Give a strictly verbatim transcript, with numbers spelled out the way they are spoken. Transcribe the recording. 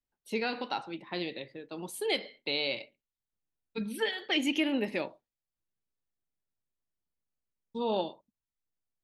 違うこと遊びって始めたりすると、もうすねって、ずーっといじけるんですよ。そう。